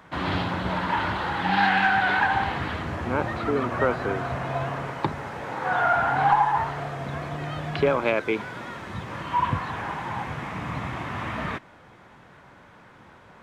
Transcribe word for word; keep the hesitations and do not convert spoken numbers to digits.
Not too impressive. Tail happy.